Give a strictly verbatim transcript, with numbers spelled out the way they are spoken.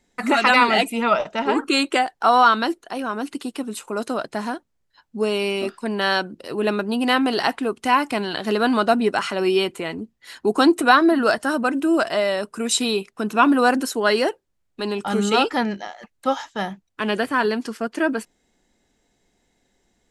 فاكرة حاجة بعمل اكل عملتيها وقتها؟ وكيكه. اه عملت، ايوه عملت كيكه بالشوكولاته وقتها. وكنا ب- ولما بنيجي نعمل اكل وبتاع كان غالبا الموضوع بيبقى حلويات يعني. وكنت بعمل وقتها برضو آه كروشيه، كنت بعمل ورد صغير من الله، الكروشيه. كان تحفة. انا ده اتعلمته فتره بس.